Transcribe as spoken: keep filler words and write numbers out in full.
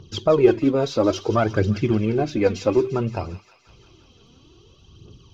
pal·liatives a les comarques gironines i en salut mental.